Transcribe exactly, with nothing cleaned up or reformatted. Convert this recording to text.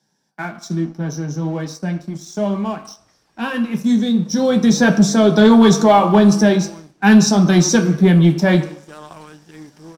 Absolute pleasure as always. Thank you so much. And if you've enjoyed this episode, they always go out Wednesdays and Sundays, seven p m U K.